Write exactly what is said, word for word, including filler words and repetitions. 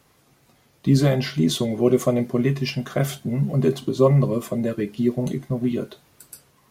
Diese Entschließung wurde von den politischen Kräften und insbesondere von der Regierung ignoriert.